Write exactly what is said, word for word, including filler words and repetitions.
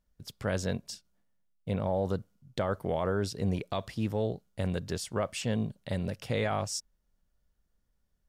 It's present in all the dark waters, in the upheaval and the disruption and the chaos.